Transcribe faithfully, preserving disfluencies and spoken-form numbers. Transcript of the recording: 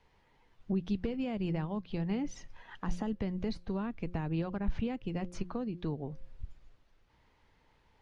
Wikipediari dagokionez, azalpen testuak eta biografiak idatziko ditugu.